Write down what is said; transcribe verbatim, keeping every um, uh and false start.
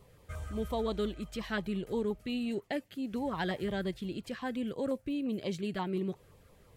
مفوض الاتحاد الأوروبي يؤكد على إرادة الاتحاد الأوروبي من أجل دعم المقاومة